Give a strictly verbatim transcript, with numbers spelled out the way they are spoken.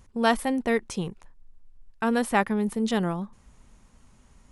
Lesson thirteenth. On the Sacraments in General.